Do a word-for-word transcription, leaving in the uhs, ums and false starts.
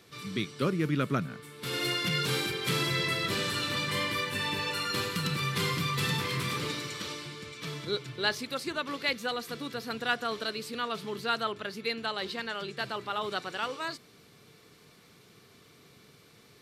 Victòria Vilaplana. La situació de bloqueig de l'Estatut ha centrat el tradicional esmorzar del president de la Generalitat al Palau de Pedralbes.